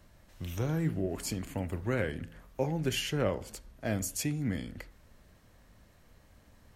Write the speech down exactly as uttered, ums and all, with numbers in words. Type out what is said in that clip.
They walked in from the rain, on the shelf and steaming.